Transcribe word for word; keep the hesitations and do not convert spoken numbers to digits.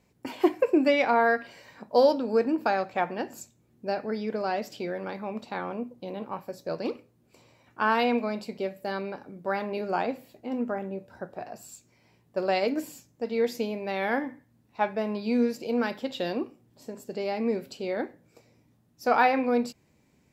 They are old wooden file cabinets that were utilized here in my hometown in an office building. I am going to give them brand new life and brand new purpose. The legs that you're seeing there have been used in my kitchen since the day I moved here. So I am going to